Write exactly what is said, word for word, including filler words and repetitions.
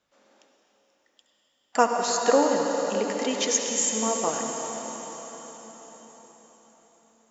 Как устроен электрический самовар?